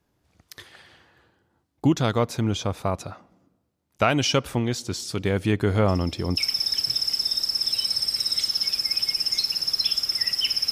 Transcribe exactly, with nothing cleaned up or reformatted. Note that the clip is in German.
Guter Gott, himmlischer Vater, deine Schöpfung ist es, zu der wir gehören und die uns